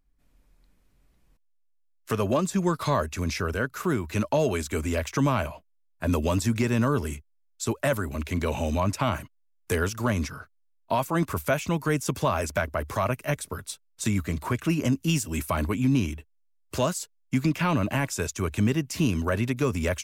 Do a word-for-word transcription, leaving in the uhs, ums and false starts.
For the ones who work hard to ensure their crew can always go the extra mile, and the ones who get in early so everyone can go home on time, there's Grainger, offering professional-grade supplies backed by product experts so you can quickly and easily find what you need. Plus, you can count on access to a committed team ready to go the extra